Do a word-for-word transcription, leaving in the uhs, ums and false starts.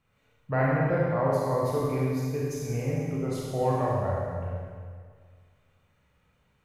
Badminton House also gives its name to the sport of badminton.